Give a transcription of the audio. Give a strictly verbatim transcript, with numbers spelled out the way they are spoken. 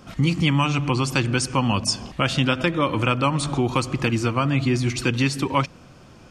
Nikt nie może pozostać bez pomocy. Właśnie dlatego w Radomsku hospitalizowanych jest już czterdzieści osiem